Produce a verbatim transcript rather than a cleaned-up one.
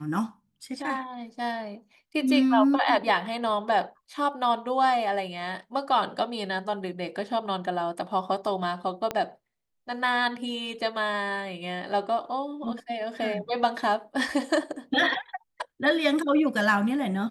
เนาะใช่ใช่ป่ะใช่ที่อืจริงเราก็แอบอยากมให้น้องแบบชอบนอนด้วยอะไรเงี้ยเมื่อก่อนก็มีนะตอนเด็กๆก็ชอบนอนกับเราแต่พอเขาโตมาเขาก็แบบนานๆทีจะมาอย่างเงี้ยเราก็โอ้โอเคโอเคค่ะ ไม่บังคับ แล้วเลี้ยงเขาอยู่กับเราเนี่ยแหละเนาะ